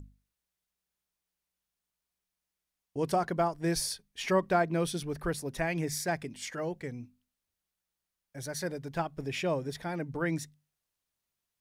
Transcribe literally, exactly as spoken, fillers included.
We'll talk about this stroke diagnosis with Chris Letang, his second stroke. And as I said at the top of the show, this kind of brings